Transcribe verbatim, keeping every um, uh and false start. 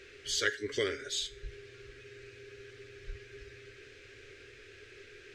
second class.